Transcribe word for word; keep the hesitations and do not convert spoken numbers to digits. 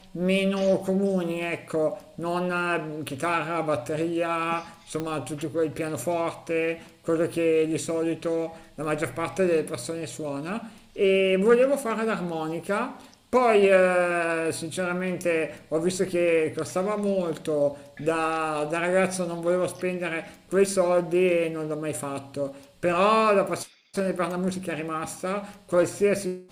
meno comuni, ecco, non chitarra, batteria, insomma tutto quel pianoforte, quello che di solito la maggior parte delle persone suona, e volevo fare l'armonica. Poi eh, sinceramente ho visto che costava molto, da, da ragazzo non volevo spendere quei soldi e non l'ho mai fatto, però la passione per la musica è rimasta, qualsiasi